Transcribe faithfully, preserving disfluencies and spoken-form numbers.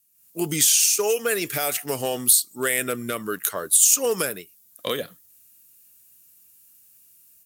will be so many Patrick Mahomes random numbered cards. So many. Oh, yeah.